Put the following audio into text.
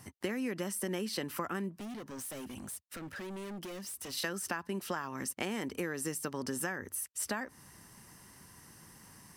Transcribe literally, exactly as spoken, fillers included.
They're your destination for unbeatable savings, from premium gifts to show-stopping flowers and irresistible desserts. Start